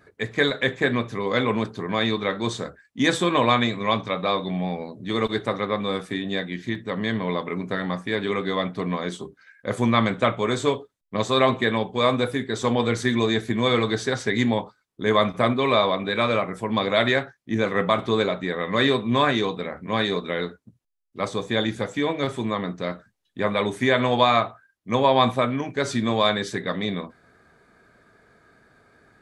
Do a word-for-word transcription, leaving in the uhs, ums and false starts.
Es que, es que nuestro, es lo nuestro, no hay otra cosa. Y eso nos lo han, nos lo han tratado como, yo creo que está tratando de decir Iñaki Gil también, o la pregunta que me hacía, yo creo que va en torno a eso. Es fundamental. Por eso nosotros, aunque nos puedan decir que somos del siglo diecinueve, lo que sea, seguimos levantando la bandera de la reforma agraria y del reparto de la tierra. No hay, no hay otra, no hay otra. La socialización es fundamental. Y Andalucía no va, no va a avanzar nunca si no va en ese camino.